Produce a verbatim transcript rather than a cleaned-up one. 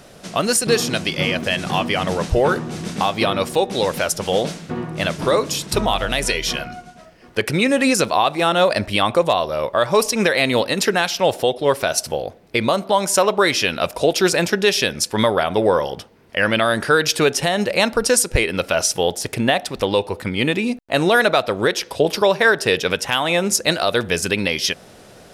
On this edition of the A F N Aviano Report, Aviano Folklore Festival, an approach to modernization. The communities of Aviano and Piancavallo are hosting their annual International Folklore Festival, a month-long celebration of cultures and traditions from around the world. Airmen are encouraged to attend and participate in the festival to connect with the local community and learn about the rich cultural heritage of Italians and other visiting nations.